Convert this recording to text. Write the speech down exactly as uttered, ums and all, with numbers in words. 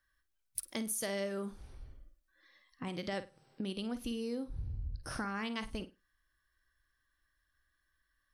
And so I ended up meeting with you, crying. I think